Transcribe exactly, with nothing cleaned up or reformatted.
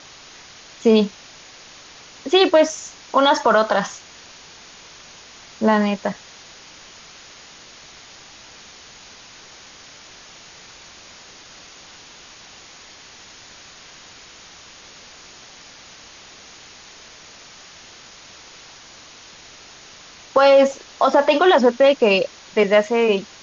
Sí, sí, pues unas por otras, la neta. Pues, o sea, tengo la suerte de que desde hace